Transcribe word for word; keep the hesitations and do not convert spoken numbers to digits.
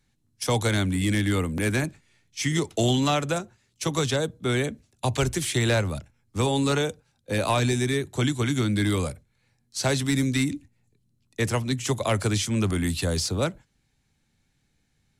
Çok önemli, yineliyorum. Neden? Çünkü onlarda çok acayip böyle aperatif şeyler var. Ve onları e, aileleri koli koli gönderiyorlar. Sadece benim değil, etrafındaki çok arkadaşımın da böyle hikayesi var.